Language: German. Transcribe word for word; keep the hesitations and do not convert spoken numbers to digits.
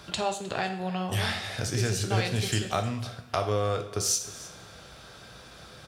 tausend Einwohner. Ja, das ist jetzt hört nicht viel an, aber das